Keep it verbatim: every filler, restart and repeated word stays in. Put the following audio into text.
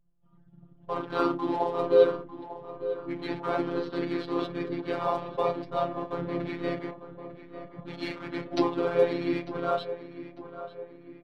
Pakistan